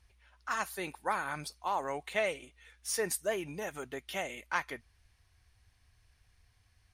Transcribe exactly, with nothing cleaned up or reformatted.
I think rhymes are okay, since they never decay. I could